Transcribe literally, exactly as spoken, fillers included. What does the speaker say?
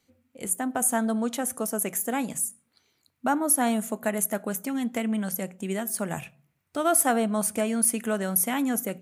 están pasando muchas cosas extrañas. Vamos a enfocar esta cuestión en términos de actividad solar. Todos sabemos que hay un ciclo de once años de